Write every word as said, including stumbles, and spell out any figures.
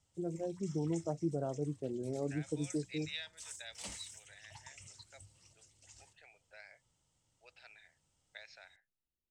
लग रहा है कि दोनों काफ़ी बराबर ही चल रहे हैं और जिस तरीके डाइवोर्स से इंडिया में जो डाइवोर्स हो रहे हैं, उसका जो मुख्य मुद्दा है, वो धन है, पैसा है।